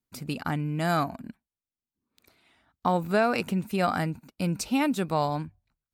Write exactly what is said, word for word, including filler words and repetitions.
to the unknown. Although it can feel un- intangible,